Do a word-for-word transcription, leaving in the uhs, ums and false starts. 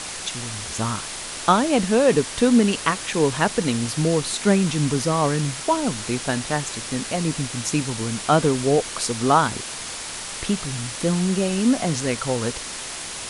Chilling's eye. I had heard of too many actual happenings more strange and bizarre and wildly fantastic than anything conceivable in other walks of life. People in the film game, as they call it.